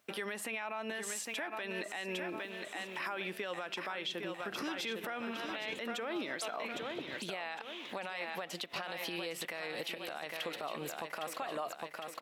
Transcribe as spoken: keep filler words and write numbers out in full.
you're missing out on this trip and, this and, trip and, and how you feel about your body shouldn't preclude you from enjoying yourself. Enjoying yourself. Yeah, when I went to Japan a few years ago, a trip that I've talked about on this podcast quite a lot,